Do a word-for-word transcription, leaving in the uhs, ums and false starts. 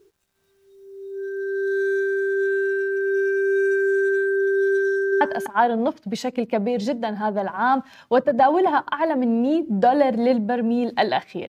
أسعار النفط بشكل كبير جدا هذا العام، وتداولها أعلى من مئة دولار للبرميل الأخير.